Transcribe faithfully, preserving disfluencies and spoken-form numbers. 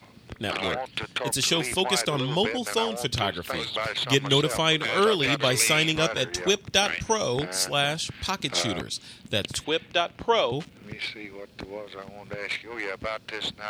Network. It's a show focused on mobile phone photography. Get notified early by signing up at twip.pro slash pocket shooters. That's twip.pro. Let me see what it was I wanted to ask you. Oh, yeah, about this now.